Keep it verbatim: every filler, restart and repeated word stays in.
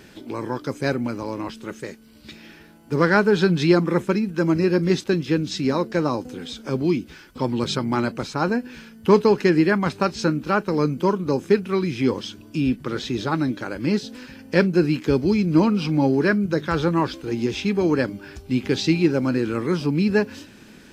la roca ferma de la nostra fe. De vegades ens hi hem referit de manera més tangencial que d'altres. Avui, com la setmana passada, tot el que direm ha estat centrat a l'entorn del fet religiós i, precisant encara més, hem de dir que avui no ens mourem de casa nostra i així veurem, ni que sigui de manera resumida,